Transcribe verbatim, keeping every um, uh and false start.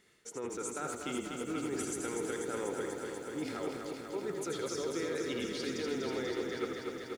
Rosnące stawki różnych systemów reklamowych. Michał, powiedz coś o sobie i przejdziemy do mojego biura.